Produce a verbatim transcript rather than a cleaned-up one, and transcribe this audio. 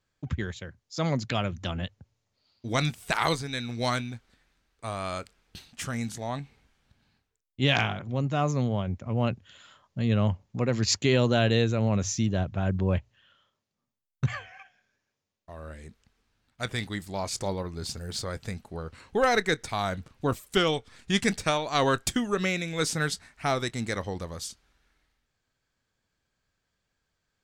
Piercer. Someone's got to have done it. one thousand one uh, trains long. Yeah, one thousand one. I want, you know, whatever scale that is, I want to see that bad boy. All right. I think we've lost all our listeners, so I think we're we're at a good time. We're Phil. You can tell our two remaining listeners how they can get a hold of us.